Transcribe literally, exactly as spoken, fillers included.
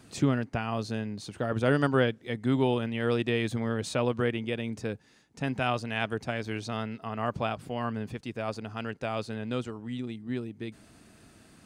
two hundred thousand subscribers. I remember at, at Google in the early days when we were celebrating getting to ten thousand advertisers on, on our platform and fifty thousand, one hundred thousand, and those were really, really big